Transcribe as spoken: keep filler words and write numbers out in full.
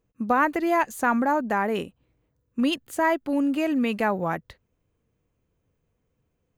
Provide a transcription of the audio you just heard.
ᱵᱟᱸᱫᱽ ᱨᱮᱭᱟᱜ ᱥᱟᱢᱲᱟᱣ ᱫᱟᱲᱮ ᱢᱤᱛᱥᱟᱭ ᱯᱩᱱᱜᱮᱞ ᱢᱮᱜᱟᱳᱣᱟᱴ᱾